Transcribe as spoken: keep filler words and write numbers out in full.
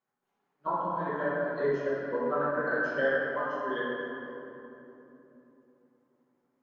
North America and Asia were connected and shared much related food.